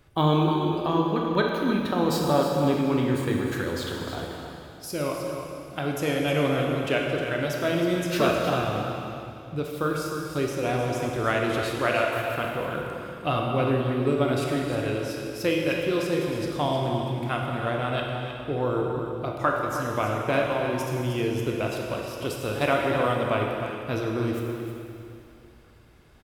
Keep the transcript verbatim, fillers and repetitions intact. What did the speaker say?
Um, uh, what what can you tell us about maybe one of your favorite trails to ride? So I would say, and I don't want to reject the premise by any means, Sure. but um, the first place that I always think to ride is just right out my front door. Um, whether you live on a street that is safe, that feels safe and is calm and you can confidently ride on it, or a park that's nearby, like that always to me is the best place. Just to head out your door on the bike has a really